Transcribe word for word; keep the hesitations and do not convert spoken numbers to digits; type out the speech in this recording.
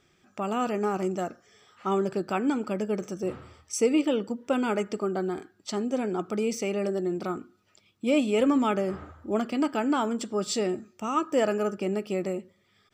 பலாரென அறைந்தார். அவனுக்கு கன்னம் கடுகெடுத்தது. செவிகள் குப்பென அடைத்து கொண்டன. சந்திரன் அப்படியே செயலிழந்து நின்றான். ஏய் எரும மாடு, உனக்கு என்ன கண்ணை அவிஞ்சு போச்சு? பார்த்து இறங்குறதுக்கு என்ன கேடு?